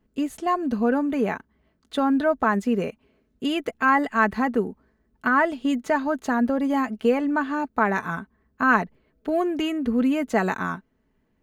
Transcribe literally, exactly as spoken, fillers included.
ᱤᱥᱞᱟᱢ ᱫᱷᱚᱨᱚᱢ ᱨᱮᱭᱟᱜ ᱪᱚᱱᱫᱨᱚ ᱯᱟᱸᱡᱤᱨᱮ, ᱤᱫᱽ ᱟᱞᱼᱟᱫᱷᱟ ᱫᱩ ᱟᱞᱼᱦᱤᱡᱡᱟᱦ ᱪᱟᱸᱫᱳ ᱨᱮᱭᱟᱜ ᱜᱮᱞ ᱢᱟᱦᱟ ᱯᱟᱲᱟᱜᱼᱟ ᱟᱨ ᱯᱩᱱ ᱫᱤᱱ ᱫᱷᱩᱨᱤᱭᱟᱹ ᱪᱟᱞᱟᱜᱼᱟ ᱾